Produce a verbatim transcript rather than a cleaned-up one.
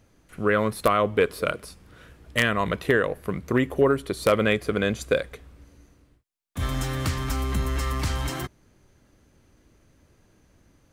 rail and style bit sets, and on material from three quarters to seven eighths of an inch thick.